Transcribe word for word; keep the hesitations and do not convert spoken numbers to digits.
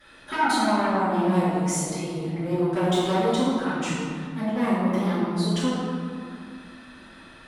Come tomorrow morning early, said he, and we will go together to the country and learn what the animals are talking.